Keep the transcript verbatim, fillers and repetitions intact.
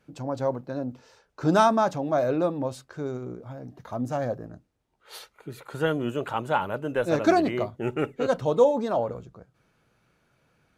정말 제가 볼 때는 그나마 정말 앨런 머스크한테 감사해야 되는. 그, 그 사람 요즘 감사 안 하던데 사람들이. 네, 그러니까. 그러니까 더더욱이나 어려워질 거예요.